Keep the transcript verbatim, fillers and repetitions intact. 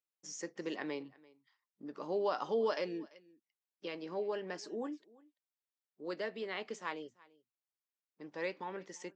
الست بالأمان، بيبقى هو هو ال يعني هو المسؤول، وده بينعكس عليه من طريقة معاملة الست